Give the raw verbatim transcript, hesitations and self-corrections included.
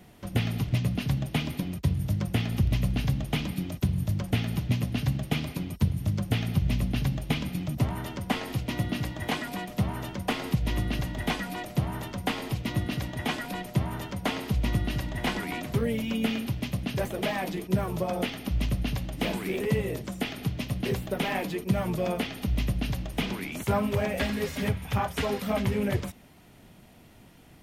Three, that's a magic number. Yes, it is. It's the magic number. Somewhere in this hip-hop soul community